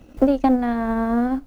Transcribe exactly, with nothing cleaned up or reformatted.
ดีกันนะ